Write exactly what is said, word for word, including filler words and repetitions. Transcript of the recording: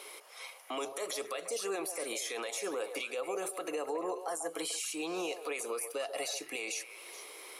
Мы также поддерживаем скорейшее начало переговоров по договору о запрещении производства расщепляющих.